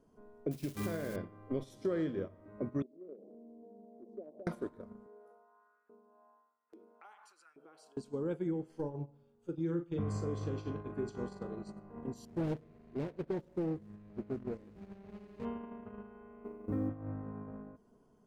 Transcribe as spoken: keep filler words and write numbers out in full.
and Japan and Australia and Brazil and South Africa. Act as ambassadors wherever you're from for the European Association of Israel Studies and spread, like the gospel, the good word.